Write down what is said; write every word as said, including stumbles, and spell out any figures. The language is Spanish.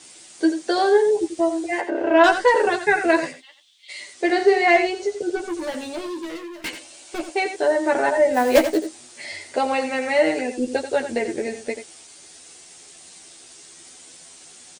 Entonces toda la alfombra roja, roja, roja. Pero se veía bien chistoso pues la niña y yo toda embarrada de labial. Como el meme del gatito con del este.